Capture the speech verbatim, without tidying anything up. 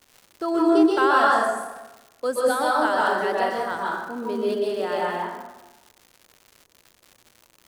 तो उनके पास उस गांव का राजा था, वो मिलने के लिए आया।